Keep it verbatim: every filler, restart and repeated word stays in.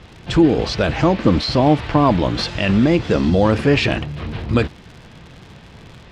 Tools that help them solve problems and make them more efficient.